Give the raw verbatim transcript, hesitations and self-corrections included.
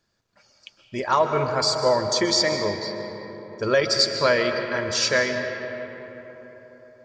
The album has spawned two singles, "The Latest Plague" and "Shame".